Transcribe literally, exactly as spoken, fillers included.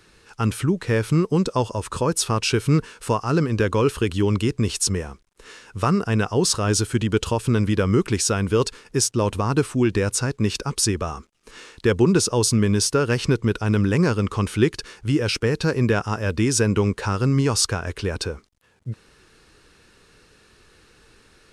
An Flughäfen und auch auf Kreuzfahrtschiffen, vor allem in der Golfregion, geht nichts mehr. Wann eine Ausreise für die Betroffenen wieder möglich sein wird, ist laut Wadefuhl derzeit nicht absehbar. Der Bundesaußenminister rechnet mit einem längeren Konflikt, wie er später in der A R D-Sendung Karen Mioska erklärte.